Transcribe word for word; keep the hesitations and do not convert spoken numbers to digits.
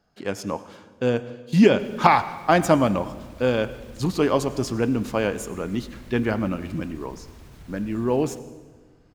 Erst noch. Äh, hier, ha, eins haben wir noch. Äh, sucht euch aus, ob das Random Fire ist oder nicht, denn wir haben ja noch nicht Mandy Rose. Mandy Rose